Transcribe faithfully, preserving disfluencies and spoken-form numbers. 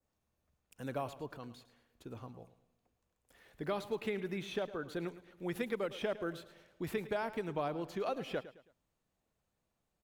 And the gospel comes to the humble. The gospel came to these shepherds, and when we think about shepherds, we think back in the Bible to other shepherds.